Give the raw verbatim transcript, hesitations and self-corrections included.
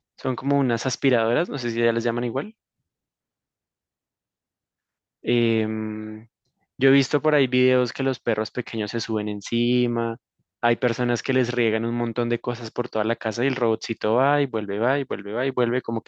Son como unas aspiradoras, no sé si ya las llaman igual. Em, yo he visto por ahí videos que los perros pequeños se suben encima. Hay personas que les riegan un montón de cosas por toda la casa y el robotcito va y vuelve, va y vuelve, va y vuelve, como